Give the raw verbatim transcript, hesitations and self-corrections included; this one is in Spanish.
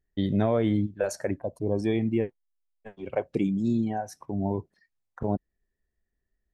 Y no, y las caricaturas de hoy en día muy reprimidas, como, como